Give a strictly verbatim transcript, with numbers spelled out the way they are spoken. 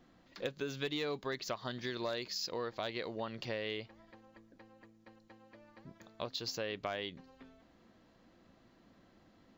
If this video breaks one hundred likes, or if I get one K, let's just say by